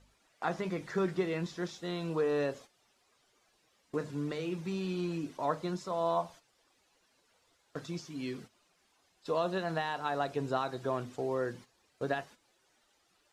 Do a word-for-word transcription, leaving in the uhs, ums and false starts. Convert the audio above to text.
I think it could get interesting with with maybe Arkansas or T C U. So other than that, I like Gonzaga going forward. But that